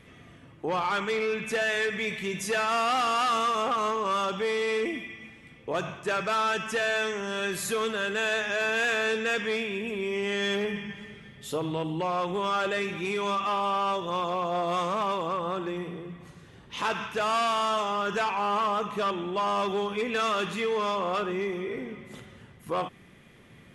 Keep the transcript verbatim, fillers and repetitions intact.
وعملت بكتابه واتبعت سنن نبيه صلى الله عليه وآله حتى دعاك الله إلى جواره